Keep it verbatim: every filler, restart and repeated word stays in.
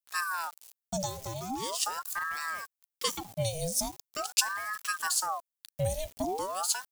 मेरे बंदों में से